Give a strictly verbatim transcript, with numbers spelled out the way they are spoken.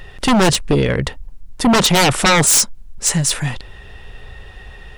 Too much beard. Too much hair false, says Fred.